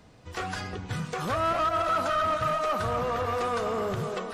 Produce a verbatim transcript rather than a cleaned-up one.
हो